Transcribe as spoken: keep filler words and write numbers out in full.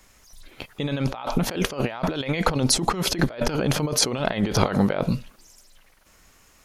In einem Datenfeld variabler Länge können zukünftig weitere Informationen eingetragen werden.